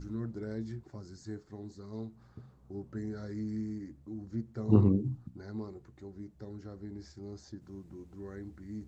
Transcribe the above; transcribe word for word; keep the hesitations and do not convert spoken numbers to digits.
Junior Dredd, fazer esse refrãozão, o, aí o Vitão, uhum. né, mano? Porque o Vitão já veio nesse lance do, do, do R and B,